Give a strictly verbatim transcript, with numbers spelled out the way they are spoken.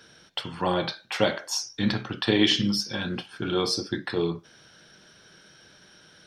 to write tracts, interpretations, and philosophical